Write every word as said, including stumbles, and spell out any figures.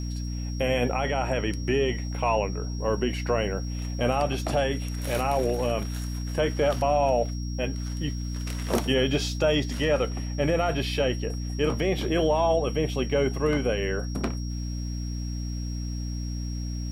and I gotta have a big colander or a big strainer, and I'll just take and I will um, take that ball, and you, yeah, it just stays together, and then I just shake it. It eventually, it'll all eventually go through there.